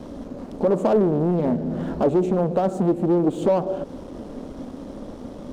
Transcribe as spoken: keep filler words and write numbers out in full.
Quando eu falo em linha, a gente não está se referindo só